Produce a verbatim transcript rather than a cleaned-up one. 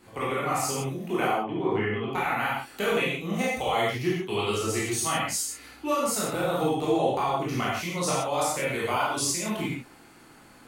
Programação cultural do Governo do Paraná, também um recorde de todas as edições. Luan Santana voltou ao palco de Matinhos após ter levado cento e